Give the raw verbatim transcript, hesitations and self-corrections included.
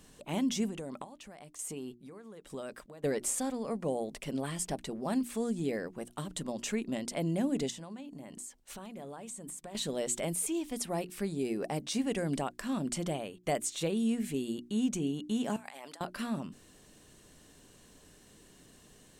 And Juvederm Ultra X C, your lip look, whether it's subtle or bold, can last up to one full year with optimal treatment and no additional maintenance. Find a licensed specialist and see if it's right for you at juvederm dot com today. That's J U V E D E R M dot com.